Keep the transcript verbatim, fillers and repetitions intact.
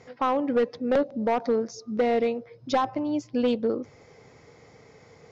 found with milk bottles bearing Japanese labels.